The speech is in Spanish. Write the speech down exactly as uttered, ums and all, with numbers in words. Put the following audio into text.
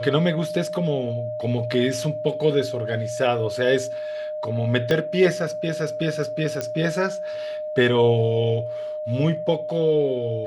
que no me gusta es como, como que es un poco desorganizado, o sea, es como meter piezas, piezas, piezas, piezas, piezas, pero muy poco